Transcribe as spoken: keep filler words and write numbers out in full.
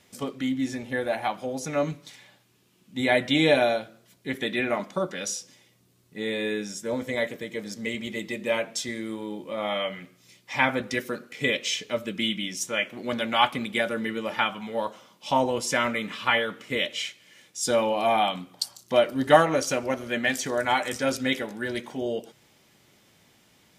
Put B Bs in here that have holes in them. The idea, if they did it on purpose, is the only thing I can think of is maybe they did that to um, have a different pitch of the B Bs. Like when they're knocking together, maybe they'll have a more hollow sounding higher pitch. So, um, but regardless of whether they meant to or not, it does make a really cool